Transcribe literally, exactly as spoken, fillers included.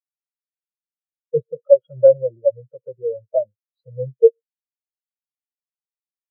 Estos causan daño al ligamento periodontal, cemento